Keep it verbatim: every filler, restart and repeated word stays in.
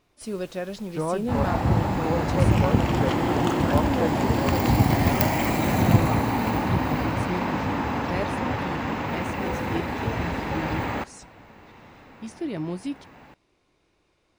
U večerašnje visine nakon koje će se Istorija muzike